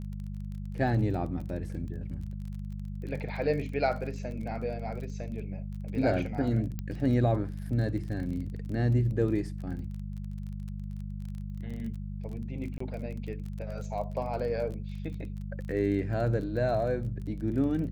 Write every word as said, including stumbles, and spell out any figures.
كان يلعب مع باريس سان جيرمان، لكن حاليا مش بيلعب باريس سان مع مع باريس سان جيرمان، ما بيلعبش معاه الحين الحين يلعب في نادي ثاني، نادي في الدوري الاسباني. امم طب اديني كلو كمان كده، صعبتها عليا قوي. اي هذا اللاعب يقولون